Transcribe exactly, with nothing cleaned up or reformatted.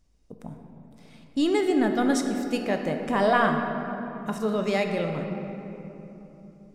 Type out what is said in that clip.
Είναι δυνατόν να σκεφτήκατε καλά αυτό το διάγγελμα?